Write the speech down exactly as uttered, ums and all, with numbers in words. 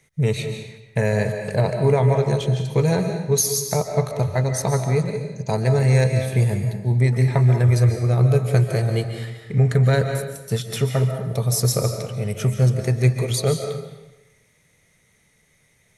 ماشي. آه، أولى عمارة دي عشان تدخلها، بص، أ- أكتر حاجة أنصحك بيها تتعلمها هي الفري هاند، ودي الحمد لله ميزة موجودة عندك. فأنت يعني ممكن بقى ت- تشوف حاجة متخصصة أكتر، يعني تشوف ناس بتدي كورسات.